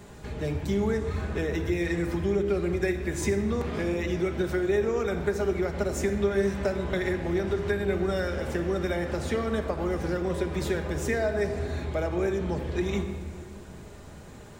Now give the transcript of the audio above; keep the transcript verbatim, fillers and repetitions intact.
En Kiwi eh, y que en el futuro esto nos permita ir creciendo eh, y durante febrero la empresa lo que va a estar haciendo es estar eh, moviendo el tren en alguna, hacia algunas de las estaciones para poder ofrecer algunos servicios especiales, para poder ir, ir